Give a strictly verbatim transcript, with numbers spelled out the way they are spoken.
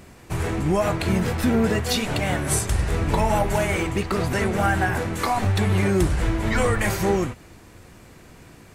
Walking through the chickens, go away because they wanna come to you. You're the food.